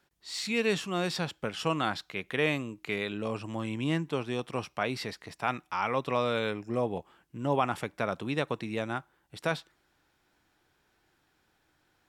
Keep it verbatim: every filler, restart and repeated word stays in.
Si eres una de esas personas que creen que los movimientos de otros países que están al otro lado del globo no van a afectar a tu vida cotidiana, estás